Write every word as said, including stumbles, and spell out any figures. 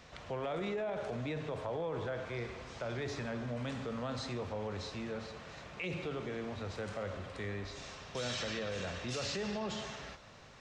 por la vida con viento a favor, ya que tal vez en algún momento no han sido favorecidas. Esto es lo que debemos hacer para que ustedes puedan salir adelante. Y lo hacemos